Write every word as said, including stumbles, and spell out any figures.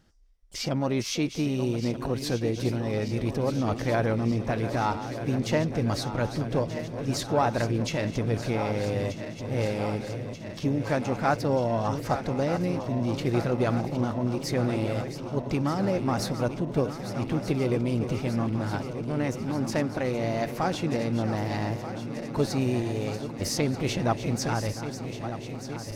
Siamo riusciti nel corso del girone di ritorno a creare una mentalità vincente, ma soprattutto di squadra vincente, perché eh, chiunque ha giocato ha fatto bene, quindi ci ritroviamo con una condizione ottimale, ma soprattutto di tutti gli elementi che non, non, è, non sempre è facile e non è così semplice da pensare.